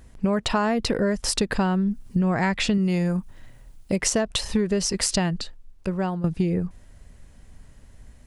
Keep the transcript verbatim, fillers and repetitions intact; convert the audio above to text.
nor tied to earths to come, nor action new, except through this extent, the realm of you.